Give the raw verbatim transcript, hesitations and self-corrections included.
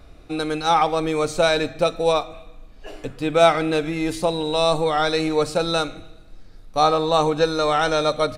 أن من أعظم وسائل التقوى اتباع النبي صلى الله عليه وسلم. قال الله جل وعلا: لقد